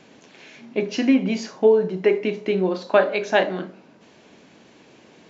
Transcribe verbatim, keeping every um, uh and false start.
Actually this whole detective thing was quite excitement.